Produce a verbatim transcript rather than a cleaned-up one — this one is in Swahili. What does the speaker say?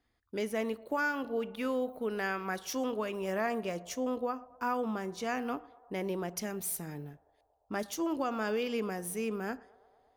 Mezani kwangu juu kuna machungwa yenye rangi ya chungwa au manjano na ni matamu sana. Machungwa mawili mazima